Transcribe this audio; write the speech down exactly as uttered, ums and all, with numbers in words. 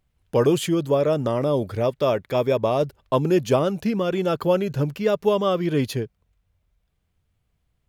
પડોશીઓ દ્વારા નાણાં ઉઘરાવતા અટકાવ્યા બાદ અમને જાનથી મારી નાખવાની ધમકી આપવામાં આવી રહી છે.